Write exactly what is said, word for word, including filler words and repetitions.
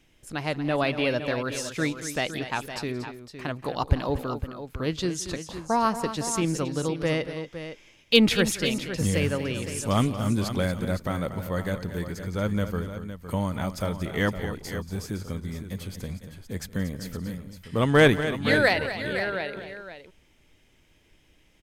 And I had no idea that there were streets that you have to kind of go up and over bridges to cross. It just seems a little bit interesting, to yeah. say the least. Well, I'm I'm just glad that I found out before I got to Vegas, because I've never gone outside of the airport, so this is going to be an interesting experience for me. But I'm ready. You're ready. You're ready. You're ready.